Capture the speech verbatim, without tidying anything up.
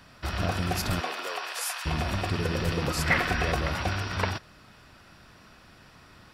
I think it's time to get everybody to start together.